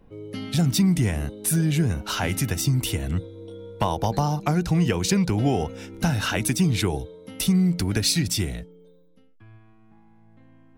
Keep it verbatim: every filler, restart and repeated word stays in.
让经典滋润孩子的心田。宝宝吧儿童有声读物，带孩子进入听读的世界。